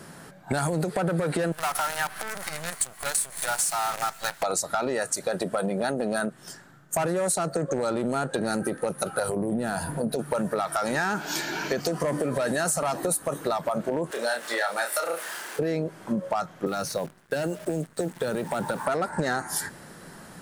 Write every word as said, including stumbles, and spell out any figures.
Nah, untuk pada bagian belakangnya pun ini juga sudah sangat lebar sekali ya jika dibandingkan dengan Vario seratus dua puluh lima dengan tipe terdahulunya. Untuk ban belakangnya itu profil bannya seratus per delapan puluh dengan diameter ring empat belas sob. Dan untuk daripada peleknya